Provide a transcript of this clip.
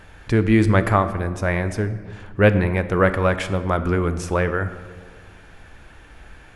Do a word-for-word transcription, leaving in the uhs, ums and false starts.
To abuse my confidence, I answered, reddening at the recollection of my blue enslaver.